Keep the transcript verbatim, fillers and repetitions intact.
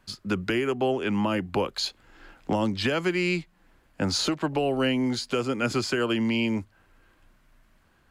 debatable in my books. Longevity and Super Bowl rings doesn't necessarily mean